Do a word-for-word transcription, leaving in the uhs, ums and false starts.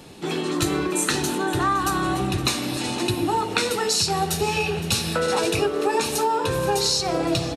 Like a breath of fresh air.